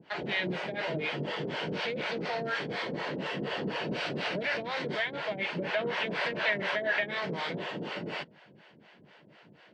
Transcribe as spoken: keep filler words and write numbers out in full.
and the Saturday. Take the cord, put it on the graphite, but don't just sit there and bear down on it.